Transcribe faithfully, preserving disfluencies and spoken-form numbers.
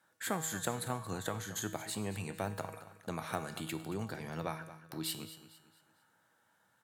上使张苍和张世之把新元平给扳倒了，那么汉文帝就不用改元了吧？不行。